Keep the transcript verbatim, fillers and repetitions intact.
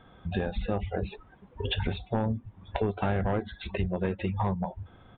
Their surface, which responds to thyroid-stimulating hormone.